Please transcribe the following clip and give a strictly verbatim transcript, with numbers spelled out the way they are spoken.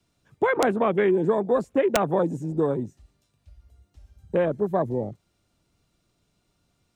Põe mais uma vez, João. Gostei da voz desses dois. É, por favor.